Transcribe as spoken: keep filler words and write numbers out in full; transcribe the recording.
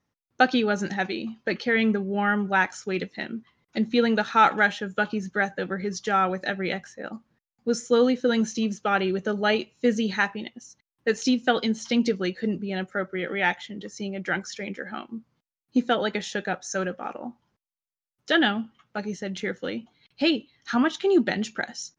Bucky wasn't heavy, but carrying the warm, lax weight of him, and feeling the hot rush of Bucky's breath over his jaw with every exhale, was slowly filling Steve's body with a light, fizzy happiness that Steve felt instinctively couldn't be an appropriate reaction to seeing a drunk stranger home. He felt like a shook-up soda bottle. "Dunno," Bucky said cheerfully. "Hey, how much can you bench press?